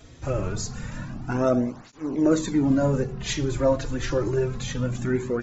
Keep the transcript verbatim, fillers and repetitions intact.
pose. Um, most of you will know that she was relatively short-lived. She lived thirty-four